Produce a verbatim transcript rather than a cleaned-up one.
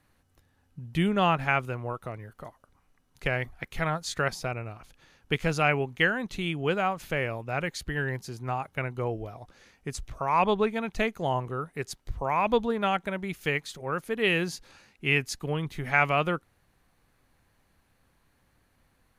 do not have them work on your car. Okay? I cannot stress that enough, because I will guarantee without fail that experience is not going to go well. It's probably going to take longer. It's probably not going to be fixed, or if it is, it's going to have other